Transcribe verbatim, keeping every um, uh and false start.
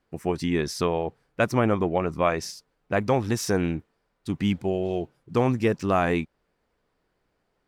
for forty years. So that's my number one advice. Like, don't listen to people. Don't get like,